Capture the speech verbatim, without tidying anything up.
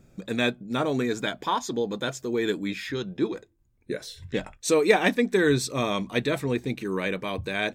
And that not only is that possible, but that's the way that we should do it. Yes. Yeah. So, yeah, I think there's, um, I definitely think you're right about that.